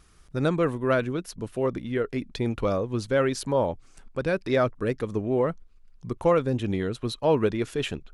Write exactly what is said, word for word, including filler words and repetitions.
The number of graduates before the year eighteen twelve was very small, but at the outbreak of the war, the Corps of Engineers was already efficient.